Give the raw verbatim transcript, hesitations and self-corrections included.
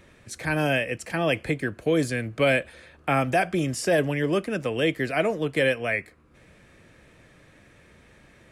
it's kind of it's kind of like pick your poison. But um, that being said, when you're looking at the Lakers, I don't look at it like